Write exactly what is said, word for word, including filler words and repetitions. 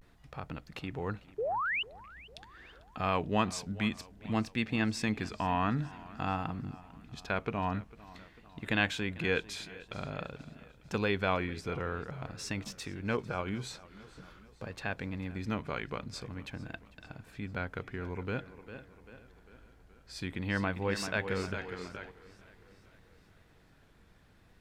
Popping up the keyboard. Uh, once beats, once B P M sync is on, um, just tap it on. You can actually get uh, delay values that are uh, synced to note values by tapping any of these note value buttons. So let me turn that uh, feedback up here a little bit, so you can hear my voice echoed